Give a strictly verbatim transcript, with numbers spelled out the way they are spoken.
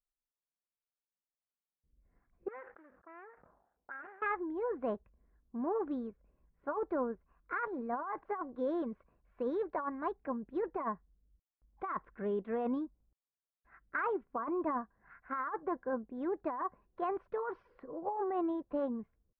Look, Mister, I have music, movies, photos, and lots of games saved on my computer. That's great, Rennie. I wonder how the computer can store so many things.